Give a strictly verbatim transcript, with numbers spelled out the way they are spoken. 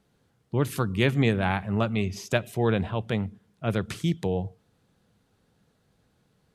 Lord, forgive me of that and let me step forward in helping other people